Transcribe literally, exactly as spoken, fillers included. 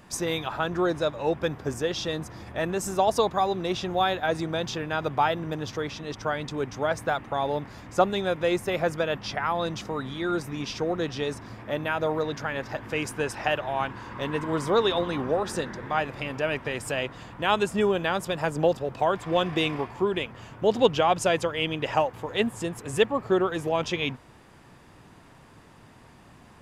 seeing hundreds of open positions. And this is also a problem nationwide, as you mentioned, and now the Biden administration is trying to address that problem, something that they say has been a challenge for years, these shortages, and now they're really trying to face this head on. And it was really only worsened by the pandemic, they say. Now this new announcement has multiple parts, one being recruiting. Multiple job sites are aiming to help. For instance, ZipRecruiter is launching a